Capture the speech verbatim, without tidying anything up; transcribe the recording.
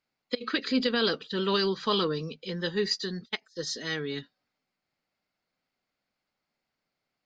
They quickly developed a loyal following in the Houston, Texas area.